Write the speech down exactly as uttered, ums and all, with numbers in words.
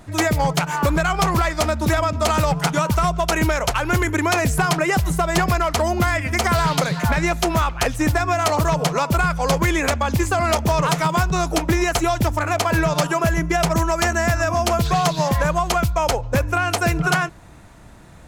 estudié en otra, donde era Marula y donde estudiaban toda la loca. Yo estaba pa' primero, armé mi primer ensamble. Ya tú sabes, yo menor con un aire, qué calambre. Nadie fumaba, el sistema era los robos, los atracos, los billy, repartíselo en los coros. Acabando de cumplir dieciocho, frené para el lodo. Yo me limpié, pero uno viene de bobo en bobo, de bobo en bobo, de trance en trance.